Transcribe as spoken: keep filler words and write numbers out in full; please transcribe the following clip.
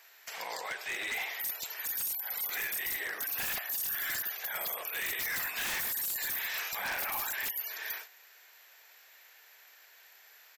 Alrighty. Over here and there. Over here and there. Well,